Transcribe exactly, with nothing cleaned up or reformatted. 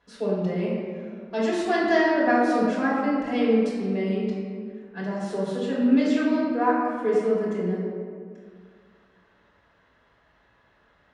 One day, I just went there about some trifling payment to be made, and I saw such a miserable black frizzle of a dinner.